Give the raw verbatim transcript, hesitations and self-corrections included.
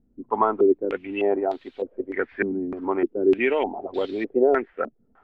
il Comando dei Carabinieri Antifalsificazione Monetaria di Roma, la Guardia di Finanza,